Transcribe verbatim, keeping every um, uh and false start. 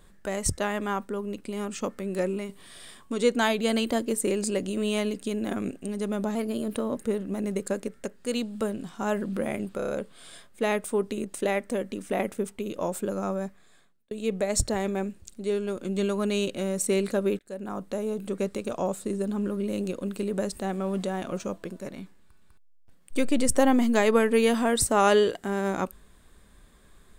Best time है, आप लोग निकलें और शॉपिंग कर लें। मुझे इतना आइडिया नहीं था कि सेल्स लगी हुई हैं, लेकिन जब मैं बाहर गई हूँ तो फिर मैंने देखा कि तकरीबन हर ब्रांड पर flat forty, flat thirty, flat fifty of लगा हुआ है। तो ये बेस्ट टाइम है। जिन लो, जिन लोगों ने सेल का वेट करना होता है या जो कहते हैं कि ऑफ सीज़न हम लोग लेंगे, उनके लिए बेस्ट टाइम है, वो जाएं और शॉपिंग करें। क्योंकि जिस तरह महंगाई बढ़ रही है हर साल आप